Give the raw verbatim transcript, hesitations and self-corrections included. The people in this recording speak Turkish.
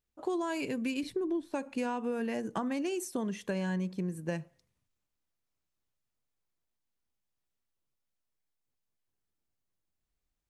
Kolay bir iş mi bulsak ya böyle? Ameleyiz sonuçta yani ikimiz de.